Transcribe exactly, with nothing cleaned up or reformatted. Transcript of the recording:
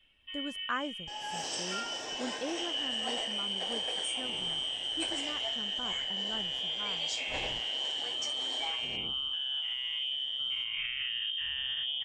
There was Isaac, said she. When Abraham laid him on the wood to kill him, he did not jump up and run to hide.